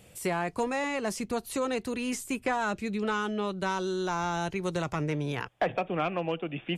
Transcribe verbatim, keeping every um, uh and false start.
Com'è la situazione turistica a più di un anno dall'arrivo della pandemia? È stato un anno molto difficile